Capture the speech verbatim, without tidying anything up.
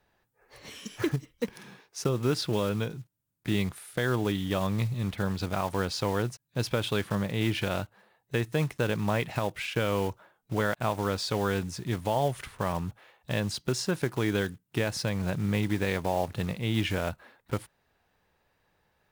So this one, being fairly young in terms of Alvarez swords, especially from Asia, they think that it might help show where Alvarez swords evolved from, and specifically they're guessing that maybe they evolved in Asia before.